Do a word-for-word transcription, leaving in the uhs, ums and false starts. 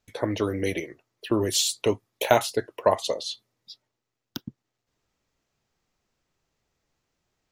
come during mating, through a stochastic process.